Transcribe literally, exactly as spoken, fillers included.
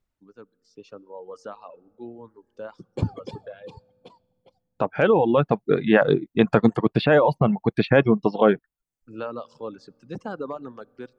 كمبيوتر بلاي ستيشن وازعق وجون وبتاع ويبقى صوتي عالي. طب حلو والله. طب يعني انت كنت كنت شقي اصلا، ما كنتش هادي وانت صغير؟ لا لا خالص، ابتديت اهدى بقى لما كبرت.